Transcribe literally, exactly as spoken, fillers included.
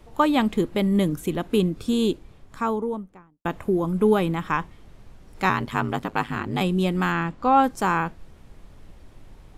ก็ยังถือเป็นหนึ่งศิลปินที่เข้าร่วมการประท้วงด้วยนะคะการทำรัฐประหารในเมียนมาก็จะ